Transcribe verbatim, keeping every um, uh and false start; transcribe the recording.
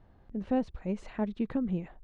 In the first place, how did you come here?